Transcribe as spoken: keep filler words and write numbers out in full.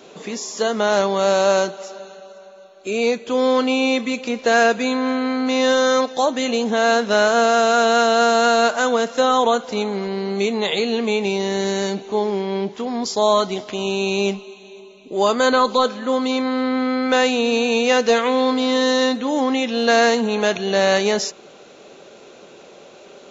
في السماوات ائتوني بكتاب من قبل هذا أو أثارة من علم إن كنتم صادقين ومن أضل ممن يدعو من دون الله من لا يستطيع